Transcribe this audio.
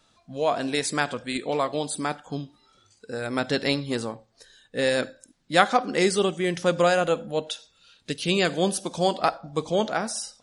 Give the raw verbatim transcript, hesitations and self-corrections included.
hvor en læs med at vi alla gåns med kom med det eng hier. Jakob und Esau, dat wir in zwei Brüder, wat de King ja ganz bekannt bekannt ist,